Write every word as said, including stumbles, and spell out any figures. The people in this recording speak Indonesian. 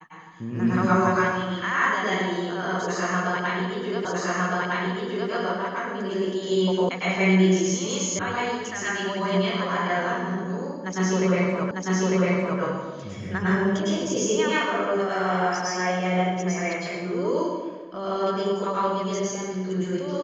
Nah, Mhm. kalau Kakak ini ada dari, eee, usaha Bapak ini juga usaha Bapak ini juga Bapak kan memiliki F&B bisnis dan yang selling point-nya itu adalah menu nasi goreng hotdog nasi goreng hotdog. Nah, Oke. mungkin di sini yang perlu, eee, saya dan tim saya cek dulu, eee, di grup audiens yang dituju itu